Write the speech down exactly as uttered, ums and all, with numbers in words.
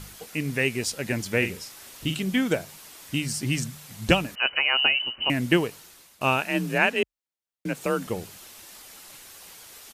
in Vegas against Vegas. He can do that. He's he's done it. Can do it. Uh, and that is a third goal.